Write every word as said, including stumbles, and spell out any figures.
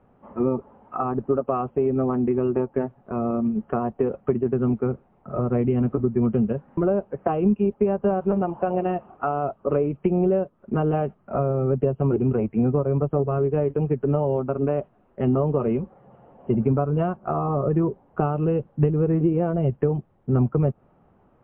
അടുത്തൂടെ pass ചെയ്യുന്ന വണ്ടികളുടെ ഒക്കെ കാറ്റ് പിടിച്ചിട്ട് നമുക്ക് റൈഡ് ചെയ്യാനൊക്കെ ബുദ്ധിമുട്ടുണ്ട്. നമ്മള് ടൈം കീപ്പ് ചെയ്യാത്ത കാരണം നമുക്ക് അങ്ങനെ റേറ്റിംഗില് നല്ല വ്യത്യാസം വരും. റേറ്റിംഗ് കുറയുമ്പോൾ സ്വാഭാവികമായിട്ടും കിട്ടുന്ന ഓർഡറിന്റെ എണ്ണവും കുറയും. ശരിക്കും പറഞ്ഞാൽ ഒരു കാറിൽ ഡെലിവറി ചെയ്യാണ് ഏറ്റവും നമുക്ക്